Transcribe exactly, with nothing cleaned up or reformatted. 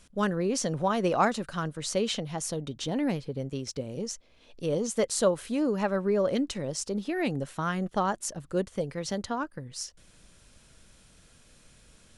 One reason why the art of conversation has so degenerated in these days is that so few have a real interest in hearing the fine thoughts of good thinkers and talkers.